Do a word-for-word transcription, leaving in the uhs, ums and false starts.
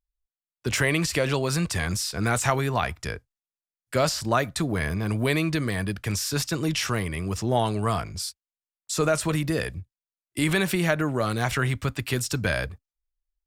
The training schedule was intense, and that's how he liked it. Gus liked to win, and winning demanded consistently training with long runs. So that's what he did. Even if he had to run after he put the kids to bed,